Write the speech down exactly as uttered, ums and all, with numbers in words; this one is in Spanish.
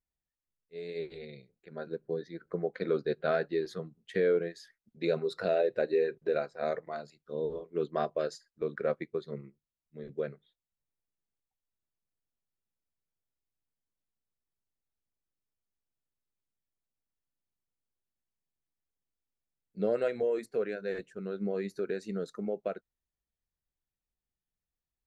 Eh, ¿qué más le puedo decir? Como que los detalles son chéveres, digamos, cada detalle de las armas y todo, los mapas, los gráficos son muy buenos. No, no hay modo historia, de hecho no es modo historia, sino es como parte